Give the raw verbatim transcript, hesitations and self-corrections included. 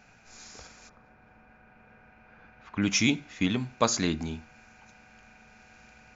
включи фильм последний